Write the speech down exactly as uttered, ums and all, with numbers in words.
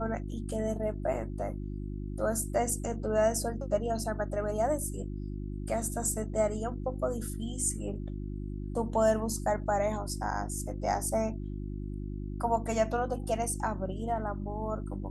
y que de repente tú estés en tu vida de soltería, o sea, me atrevería a decir que hasta se te haría un poco difícil tú poder buscar pareja, o sea, se te hace como que ya tú no te quieres abrir al amor, como